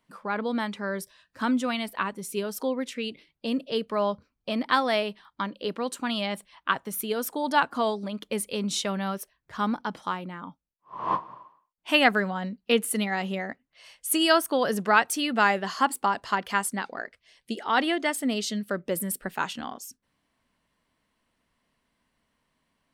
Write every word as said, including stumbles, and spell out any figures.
incredible mentors. Come join us at the C O School Retreat in April in L A on April twentieth at the c o school dot co. Link is in show notes. Come apply now. Hey everyone, it's Suneera here. C E O School is brought to you by the HubSpot Podcast Network, the audio destination for business professionals.